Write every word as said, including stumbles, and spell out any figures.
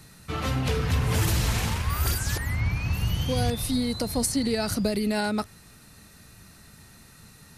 وفي تفاصيل أخبارنا